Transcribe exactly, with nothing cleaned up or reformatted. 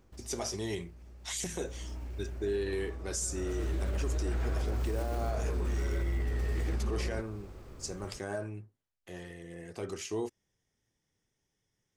ست سبع سنين. بس بس لما شفت حاجات افلام كده، ريد كروشان، سلمان خان، آه، تايجر شروف.